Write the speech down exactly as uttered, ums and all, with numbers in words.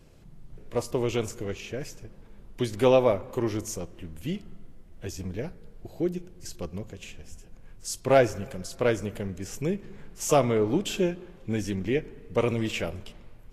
простого женского счастья. Пусть голова кружится от любви, а земля уходит из-под ног от счастья. С праздником, с праздником весны, самые лучшие на земле барановичанки.